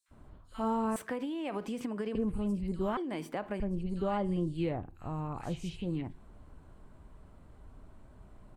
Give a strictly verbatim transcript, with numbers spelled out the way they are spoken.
А, скорее, вот если мы говорим про индивидуальность, да, про индивидуальные а, ощущения,